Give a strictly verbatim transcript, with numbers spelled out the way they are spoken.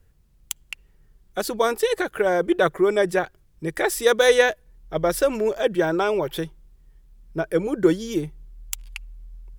Asubɔnten kakraa bi da kuro n'agya. Ne kɛseɛ bɛyɛ abasamu aduanan nwɔtwe, na emu dɔ yiye.